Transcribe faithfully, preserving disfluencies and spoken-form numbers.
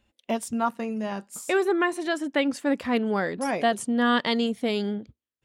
It's nothing that's... It was a message that said thanks for the kind words. Right. That's not anything